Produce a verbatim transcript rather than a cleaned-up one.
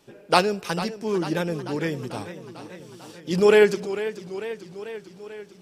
나는 반딧불이라는 노래입니다. 이 노래를 듣고